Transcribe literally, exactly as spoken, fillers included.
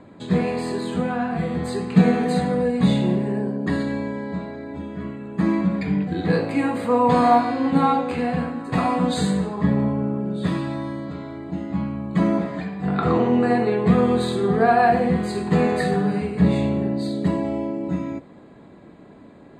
Looking for one not kept on the stores. How many rules to write to be